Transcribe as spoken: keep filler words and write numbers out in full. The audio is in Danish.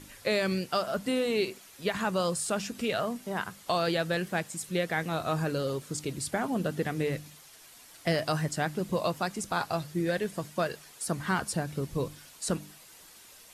Øhm, og, og det, jeg har været så chokeret, ja. Og jeg valgte faktisk flere gange at have lavet forskellige spørgerunder, det der med at, at have tørklæde på, og faktisk bare at høre det fra folk, som har tørklæde på, som